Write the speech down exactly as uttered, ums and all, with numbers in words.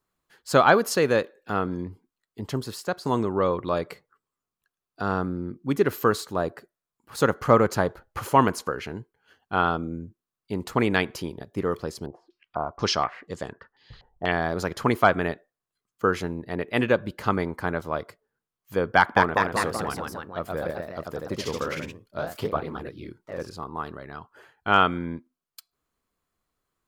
So I would say that um, in terms of steps along the road, like um, we did a first like sort of prototype performance version um, in twenty nineteen at Theater Replacement uh, Push-Off event. Uh, it was like a twenty-five minute version, and it ended up becoming kind of like the backbone, backbone of episode one, one, one of, of the, the, of the, of the digital version of K-Body Mind that you that is online right now. Um,